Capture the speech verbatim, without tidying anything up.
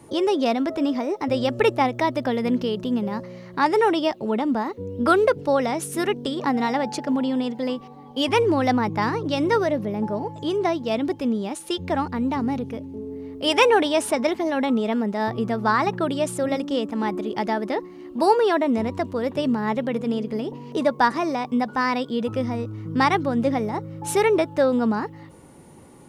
இந்த எறும்பு திணிகள் அதை எப்படி தற்காத்து கொள்ளுதுன்னு கேட்டிங்கன்னா, அதனுடைய உடம்பை குண்டு போல சுருட்டி அதனால் வச்சுக்க முடியும் நேர்களே. இதன் மூலமாக தான் எந்த ஒரு விலங்கும் இந்த எறும்பு திணியை சீக்கிரம் அண்டாமல் இருக்குது. இதனுடைய செதில்களோட நிறம் வந்து இதை வாழக்கூடிய சூழலுக்கு ஏற்ற மாதிரி, அதாவது பூமியோட நிறத்தை பொறுத்தே மாறுபடுது நேர்களே. இது பகலில் இந்த பாறை இடுக்குகள் மரபொந்துகளில் சுருண்டு தூங்குமா,